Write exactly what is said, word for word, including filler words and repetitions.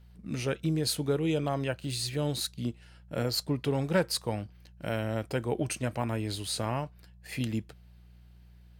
że imię sugeruje nam jakieś związki z kulturą grecką tego ucznia Pana Jezusa, Filip.